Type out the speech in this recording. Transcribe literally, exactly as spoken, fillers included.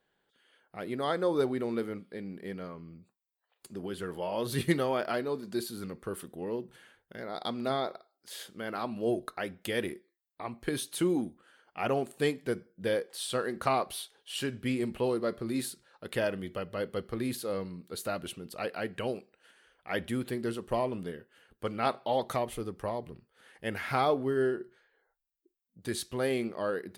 Uh, you know, I know that we don't live in in, in um the Wizard of Oz. You know, I, I know that this isn't a perfect world, and I, I'm not. Man, I'm woke. I get it. I'm pissed too. I don't think that that certain cops should be employed by police academies, by by, by police um establishments. I, I don't. I do think there's a problem there, but not all cops are the problem. And how we're displaying our